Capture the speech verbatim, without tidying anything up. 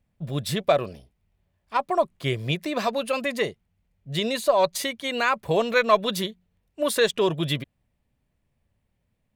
ବୁଝିପାରୁନି, ଆପଣ କେମିତି ଭାବୁଚନ୍ତି ଯେ ଜିନିଷ ଅଛି କି ନା ଫୋନ୍‌ରେ ନ ବୁଝି ମୁଁ ସେ ଷ୍ଟୋରକୁ ଯିବି?